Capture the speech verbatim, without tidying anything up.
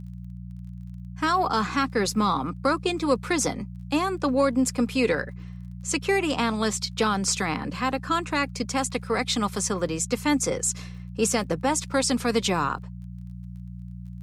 How a hacker's mom broke into a prison and the warden's computer. Security analyst John Strand had a contract to test a correctional facility's defenses. He sent the best person for the job.